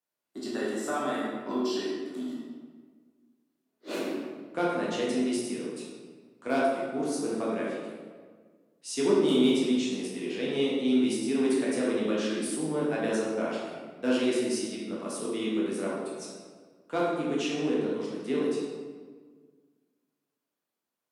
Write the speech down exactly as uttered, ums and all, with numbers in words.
и читайте самые лучшие книги. Как начать инвестировать? Краткий курс в инфографике. Сегодня иметь личные сбережения и инвестировать хотя бы небольшие суммы обязан каждый, даже если сидит на пособии по безработице. Как и почему это нужно делать?